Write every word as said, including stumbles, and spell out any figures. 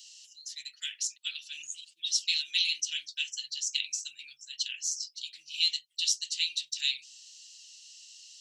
fall through the cracks. And quite often people just feel a million times better just getting something off their chest. You can hear the, just the change of tone.